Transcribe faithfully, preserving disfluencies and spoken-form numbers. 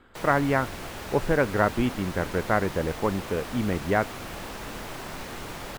Australia oferă gratuit interpretare telefonică imediat